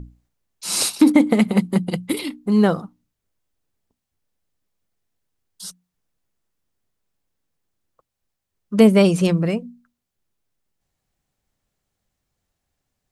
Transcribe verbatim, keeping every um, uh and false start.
No, desde diciembre.